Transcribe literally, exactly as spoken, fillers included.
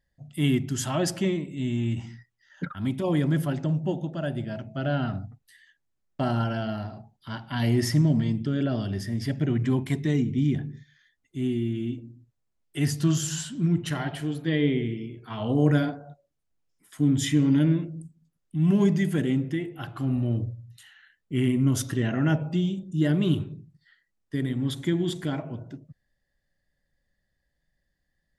Eh, tú sabes que eh, a mí todavía me falta un poco para llegar para, para a, a ese momento de la adolescencia, pero yo qué te diría. Eh, Estos muchachos de ahora funcionan muy diferente a como eh, nos crearon a ti y a mí. Tenemos que buscar, o